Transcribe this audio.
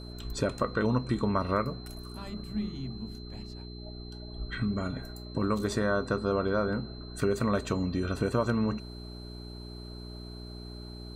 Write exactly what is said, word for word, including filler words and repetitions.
O sea, pega unos picos más raros. Vale, pues lo que sea trata de variedades, ¿eh? Cerveza no la he hecho aún, tío. La cerveza va a hacerme mucho.